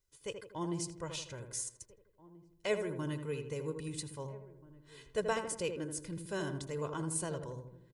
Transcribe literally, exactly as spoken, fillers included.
thick, honest brushstrokes. Everyone agreed they were beautiful. The bank statements confirmed they were unsellable,